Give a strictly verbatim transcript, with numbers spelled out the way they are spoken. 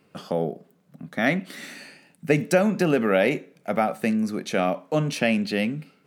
whole. Okay? They don't deliberate about things which are unchanging